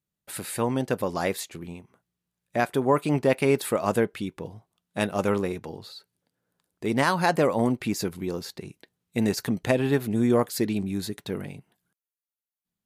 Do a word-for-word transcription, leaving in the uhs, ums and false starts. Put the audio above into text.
fulfillment of a life's dream. After working decades for other people and other labels, they now had their own piece of real estate in this competitive New York City music terrain.